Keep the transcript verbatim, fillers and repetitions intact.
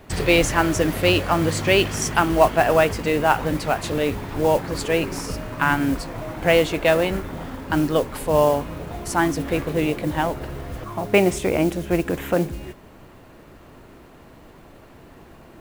To be his hands and feet on the streets, and what better way to do that than to actually walk the streets and pray as you go in and look for signs of people who you can help. Oh, being a street angel is really good fun.